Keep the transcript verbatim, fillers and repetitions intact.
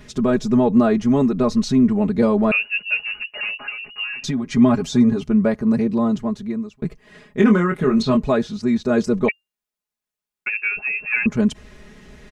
Masturbates of the modern age, and one that doesn't seem to want to go away. See, which you might have seen has been back in the headlines once again this week. In America and some places these days they've got trans